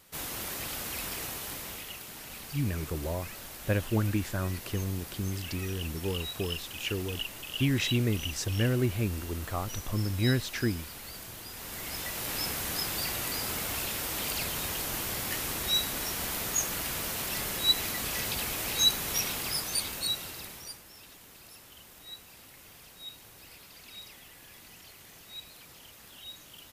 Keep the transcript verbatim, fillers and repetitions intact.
You know the law, that if one be found killing the king's deer in the royal forest of Sherwood, he or she may be summarily hanged when caught upon the nearest tree.